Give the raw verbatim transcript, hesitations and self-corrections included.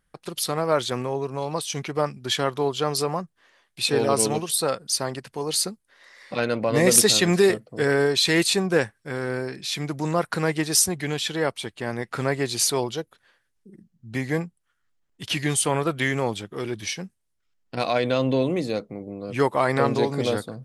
Yaptırıp sana vereceğim ne olur ne olmaz. Çünkü ben dışarıda olacağım zaman bir şey Olur lazım olur. olursa sen gidip alırsın. Aynen, bana da bir Neyse tane şimdi tişört al. e, şey için de e, şimdi bunlar kına gecesini gün aşırı yapacak. Yani kına gecesi olacak. Bir gün iki gün sonra da düğün olacak öyle düşün. Ha, aynı anda olmayacak mı bunlar? Yok aynı anda Önce kına olmayacak. sonra.